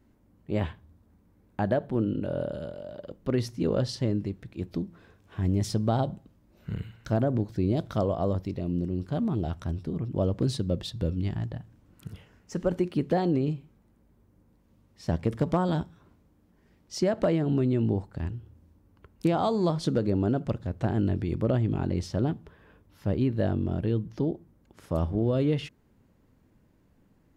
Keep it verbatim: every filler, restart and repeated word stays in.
Ya, adapun uh, peristiwa saintifik itu hanya sebab, hmm. karena buktinya kalau Allah tidak menurunkan mah nggak akan turun, walaupun sebab-sebabnya ada. Yeah. Seperti kita nih sakit kepala, siapa yang menyembuhkan? Ya Allah, sebagaimana perkataan Nabi Ibrahim alaihissalam, fa idza maridtu fa huwa yashfi.